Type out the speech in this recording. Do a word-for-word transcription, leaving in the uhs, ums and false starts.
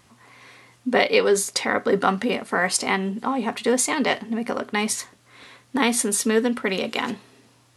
But it was terribly bumpy at first, and all you have to do is sand it to make it look nice, nice and smooth and pretty again.